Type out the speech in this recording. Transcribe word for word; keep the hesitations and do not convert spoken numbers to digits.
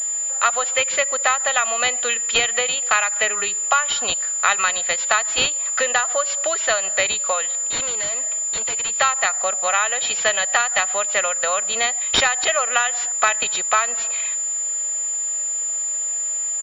a fost executată la momentul pierderii caracterului pașnic al manifestației, când a fost pusă în pericol iminent integritatea corporală și sănătatea forțelor de ordine și a celorlalți participanți